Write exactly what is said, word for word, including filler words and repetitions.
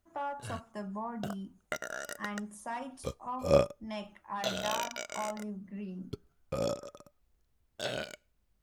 Parts of the body and sides of neck are dark olive green.